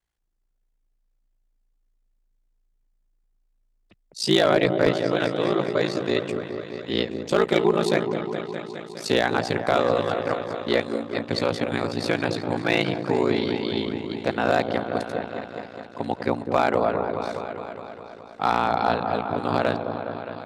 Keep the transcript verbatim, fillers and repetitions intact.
Sí, a varios países, bueno, a todos los países de hecho, y solo que algunos se han, se han acercado a Donald Trump y han empezado a hacer negociaciones, así como México y, y Canadá, que han puesto como que un paro a, los- a- a- a algunos aranceles